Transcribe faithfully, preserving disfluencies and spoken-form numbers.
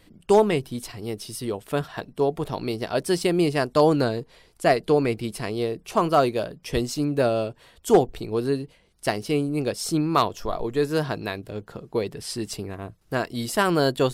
多媒体产业其实有分很多不同面向，而这些面向都能在多媒体产业创造一个全新的作品，或者是展现那个新貌出来，我觉得这是很难得可贵的事情啊。那以上呢就